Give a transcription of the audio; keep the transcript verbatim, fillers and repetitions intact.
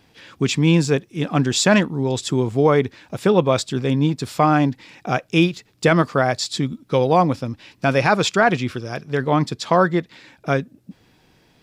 which means that under Senate rules, to avoid a filibuster, they need to find uh, eight Democrats to go along with them. Now, they have a strategy for that. They're going to target uh,